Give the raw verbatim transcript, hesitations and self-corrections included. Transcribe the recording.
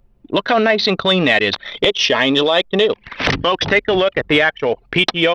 Look how nice and clean that is. It shines like new. Folks, take a look at the actual P T O